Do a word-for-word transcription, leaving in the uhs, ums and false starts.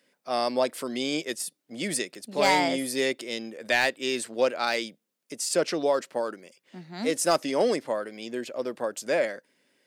Um, like for me, it's music. It's playing yes. music, and that is what I, it's such a large part of me. Mm-hmm. It's not the only part of me. There's other parts there.